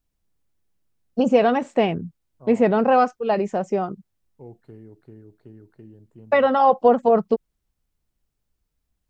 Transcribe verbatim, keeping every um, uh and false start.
Me hicieron stem, me Ah, hicieron revascularización, ok, ok, ok, ok, entiendo. pero no, por fortuna